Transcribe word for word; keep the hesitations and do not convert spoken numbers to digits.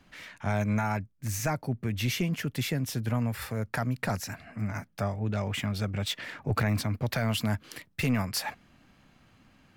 na zakup dziesięć tysięcy dronów kamikadze. To udało się zebrać Ukraińcom potężne pieniądze.